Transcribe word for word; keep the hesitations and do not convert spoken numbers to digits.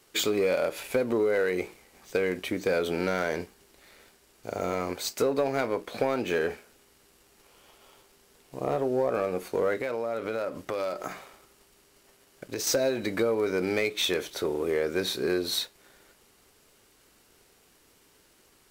Actually, uh, February third, two thousand nine. Um, still don't have a plunger. A lot of water on the floor. I got a lot of it up, but I decided to go with a makeshift tool here. This is